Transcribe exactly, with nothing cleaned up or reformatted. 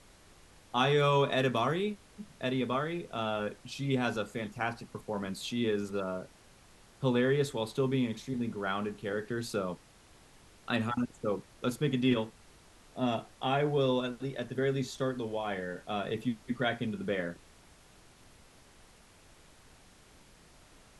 Ayo Edibari, Edibari, uh, she has a fantastic performance. She is uh, hilarious while still being an extremely grounded character. So, I so let's make a deal. Uh, I will at, le at the very least start the wire uh, if you crack into the bear.